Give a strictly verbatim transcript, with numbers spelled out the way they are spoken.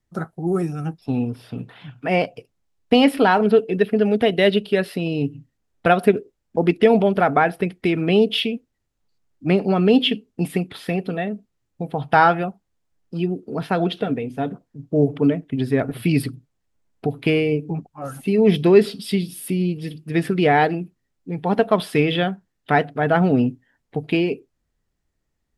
outra coisa, né? Sim, sim. É, tem esse lado, mas eu, eu defendo muito a ideia de que, assim, para você obter um bom trabalho, você tem que ter mente, men- uma mente em cem por cento, né? Confortável, e o- a saúde também, sabe? O corpo, né? Quer dizer, o físico. Porque Concordo. se os dois se, se desvencilharem, não importa qual seja, vai, vai dar ruim. Porque